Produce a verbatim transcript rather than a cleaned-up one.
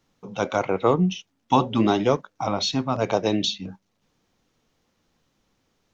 Un joc de carrerons pot donar lloc a la seva decadència.